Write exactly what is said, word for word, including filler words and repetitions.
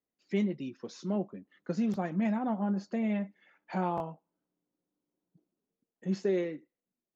affinity for smoking, because he was like, man, I don't understand how, he said,